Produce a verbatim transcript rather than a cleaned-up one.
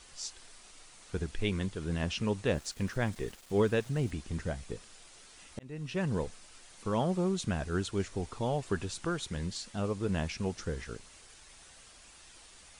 for the payment of the national debts contracted or that may be contracted, and in general for all those matters which will call for disbursements out of the national treasury.